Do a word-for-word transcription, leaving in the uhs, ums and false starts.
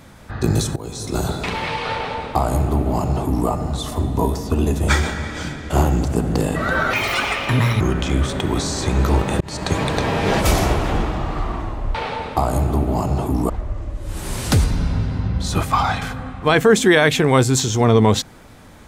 In this wasteland, I am the one who runs from both the living and the dead, reduced to a single instinct. I am the one who runs. Survive. My first reaction was, this is one of the most